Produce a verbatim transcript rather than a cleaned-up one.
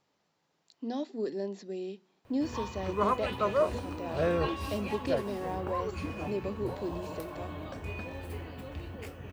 North Woodlands Way, New Society Backpackers Hotel, and Bukit Merah West Neighbourhood Police Centre.